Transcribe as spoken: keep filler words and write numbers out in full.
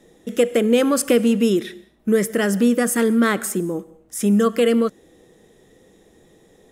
y que tenemos que vivir nuestras vidas al máximo si no queremos